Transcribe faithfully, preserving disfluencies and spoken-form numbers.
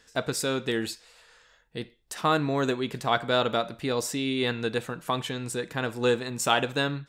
episode. There's a ton more that we could talk about, about the P L C and the different functions that kind of live inside of them.